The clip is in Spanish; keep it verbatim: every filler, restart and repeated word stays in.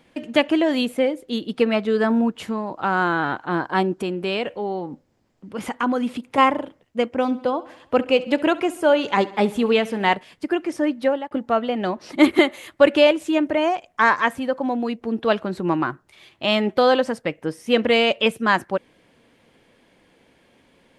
Ya que lo dices y, y que me ayuda mucho a, a- a entender o pues a modificar de pronto, porque yo creo que soy, ay, ahí sí voy a sonar, yo creo que soy yo la culpable, no, porque él siempre ha, ha sido como muy puntual con su mamá en todos los aspectos, siempre es más.